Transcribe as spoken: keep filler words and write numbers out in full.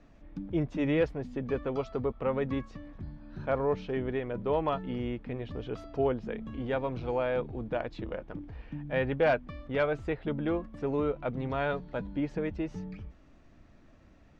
интересности для того, чтобы проводить хорошее время дома и, конечно же, с пользой. И я вам желаю удачи в этом. Ребят, я вас всех люблю, целую, обнимаю, подписывайтесь.